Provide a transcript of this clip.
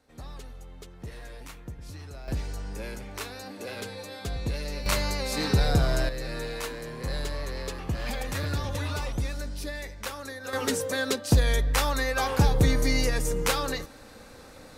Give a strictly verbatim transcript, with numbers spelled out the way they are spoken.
Spend a check on it. I call V V S, don't it?